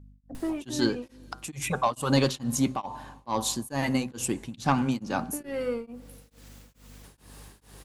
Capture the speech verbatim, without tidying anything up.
就是去确保说那个成绩保保持在那个水平上面这样子。对。